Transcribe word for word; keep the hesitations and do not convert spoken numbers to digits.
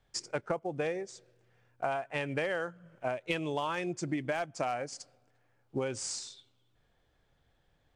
a couple days, uh, and there, uh, in line to be baptized, was